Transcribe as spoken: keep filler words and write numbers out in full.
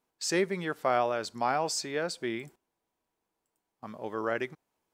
saving your file as miles C S V. I'm overwriting